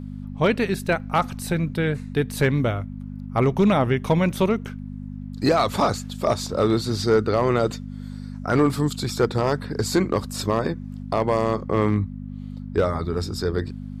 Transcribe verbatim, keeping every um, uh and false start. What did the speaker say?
Heute ist der achtzehnte Dezember. Hallo Gunnar, willkommen zurück. Ja, fast, fast. Also es ist äh, dreihunderteinundfünfzigster Tag. Es sind noch zwei, aber ähm, ja, also das ist ja wirklich